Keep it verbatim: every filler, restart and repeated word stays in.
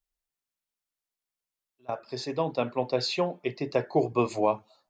La précédente implantation était à Courbevoie.